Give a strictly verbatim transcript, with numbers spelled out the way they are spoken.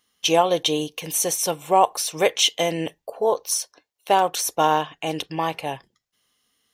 Geology consists of rocks rich in quartz, feldspar and mica.